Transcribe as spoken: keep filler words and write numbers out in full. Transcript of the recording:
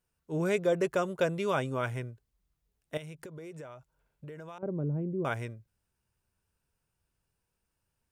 उहे गॾु कमु कंदियूं आयूं आहिनि ऐं हिक ॿिए जा ॾिण वार मल्हाईंदियूं आहिनि।